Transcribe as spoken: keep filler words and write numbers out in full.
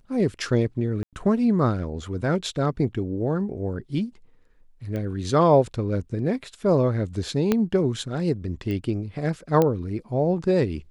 I have tramped nearly twenty miles without stopping to warm or eat, and I resolved to let the next fellow have the same dose I had been taking half-hourly all day.